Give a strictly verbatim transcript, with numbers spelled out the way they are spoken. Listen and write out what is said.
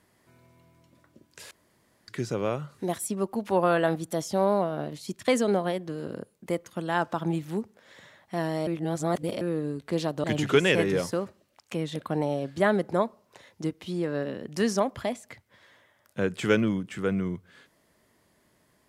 Que ça va? Merci beaucoup pour euh, l'invitation. Euh, je suis très honorée de, d'être là parmi vous. Euh, dans un euh, que j'adore. Que tu connais d'ailleurs. Dussault, que je connais bien maintenant, depuis euh, deux ans presque. Euh, tu vas nous, tu vas nous